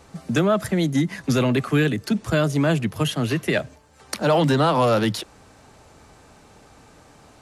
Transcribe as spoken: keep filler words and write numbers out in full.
Demain après-midi, nous allons découvrir les toutes premières images du prochain G T A. Alors on démarre avec